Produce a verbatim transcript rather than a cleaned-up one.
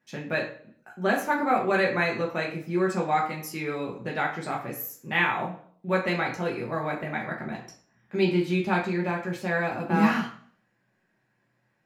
But let's talk about what it might look like if you were to walk into the doctor's office now, what they might tell you or what they might recommend. I mean, did you talk to your doctor, Sarah, about... Yeah.